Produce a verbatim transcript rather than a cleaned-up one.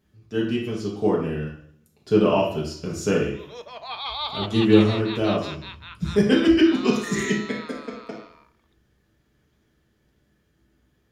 their defensive coordinator to the office and say, I'll give you a hundred thousand.